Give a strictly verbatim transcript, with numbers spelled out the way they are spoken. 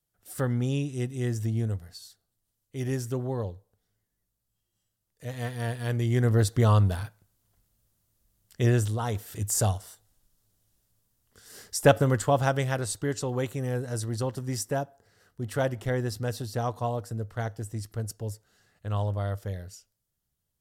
For me, it is the universe. It is the world. And, and the universe beyond that. It is life itself. Step number twelve, having had a spiritual awakening as a result of these steps, we try to carry this message to alcoholics and to practice these principles in all of our affairs.